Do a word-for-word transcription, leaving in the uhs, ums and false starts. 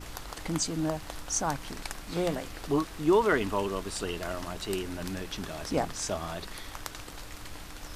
the consumer psyche, really. Well, you're very involved, obviously, at R M I T in the merchandising yeah. side.